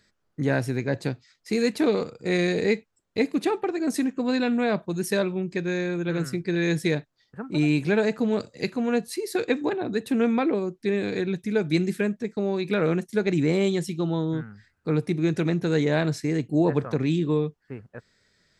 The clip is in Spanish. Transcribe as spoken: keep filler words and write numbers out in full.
Ya, si te cacho. Sí, de hecho, eh, he, he escuchado un par de canciones como de las nuevas, pues de ese álbum que te, de la Mm. canción que te decía. ¿Son buenas? Y claro, es como, es como una, sí, so- es buena, de hecho no es malo, tiene, el estilo es bien diferente, como, y claro, es un estilo caribeño, así como Mm. con los típicos instrumentos de allá, no sé, de Cuba, Puerto Eso, Rico. sí, eso.